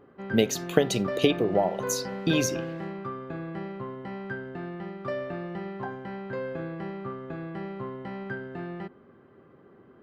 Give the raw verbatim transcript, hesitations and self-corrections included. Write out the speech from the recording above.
makes printing paper wallets easy.